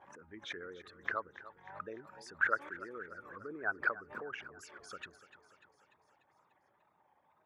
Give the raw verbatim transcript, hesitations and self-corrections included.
of each area to be covered. Then subtract the area of any uncovered portions, such as